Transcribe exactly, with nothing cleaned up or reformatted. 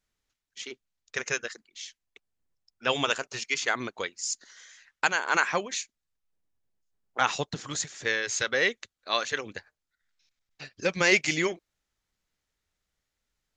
ماشي. كده كده داخل جيش. لو ما دخلتش جيش يا عم كويس. انا انا احوش، احط فلوسي في سبائك، اه اشيلهم ده. لما يجي اليوم